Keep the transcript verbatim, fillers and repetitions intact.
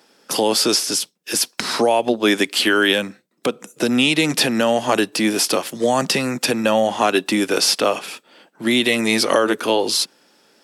Closest is, is probably the Curian. But the needing to know how to do this stuff, wanting to know how to do this stuff, reading these articles,